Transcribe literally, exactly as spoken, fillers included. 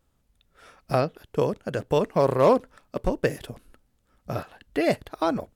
Al tón ad apon horon, apo beton. Al det ano.